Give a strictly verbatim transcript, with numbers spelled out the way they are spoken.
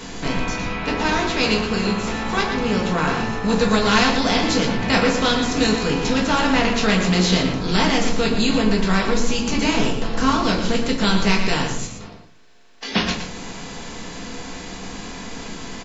The powertrain includes front-wheel drive with a reliable engine that responds smoothly to its automatic transmission. Let us put you in the driver's seat today. Call or click to contact us.